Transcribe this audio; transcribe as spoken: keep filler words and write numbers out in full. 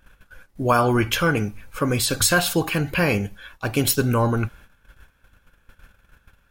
while returning from a successful campaign against the Norman